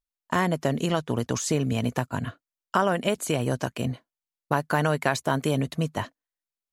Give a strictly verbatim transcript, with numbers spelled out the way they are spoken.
Äänetön ilotulitus silmieni takana. Aloin etsiä jotakin, vaikka en oikeastaan tiennyt mitä.